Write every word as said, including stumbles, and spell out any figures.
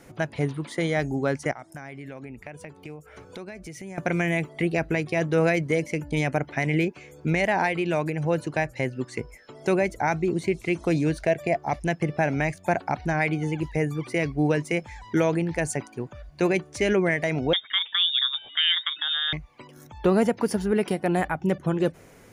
अपना फेसबुक से या गूगल से अपना आईडी लॉगिन कर सकते हो। तो गाइस जैसे यहाँ पर मैंने एक ट्रिक अप्लाई किया, तो गाइस देख सकते हो यहाँ पर फाइनली मेरा आईडी लॉगिन हो चुका है फेसबुक से। तो गाइस आप भी उसी ट्रिक को यूज़ करके अपना फ्री फायर मैक्स पर अपना आईडी जैसे कि फेसबुक से या गूगल से लॉगिन कर सकते हो। तो गाइस चलो मेरा टाइम हुआ। तो गाइस आपको सबसे पहले क्या करना है, अपने फ़ोन के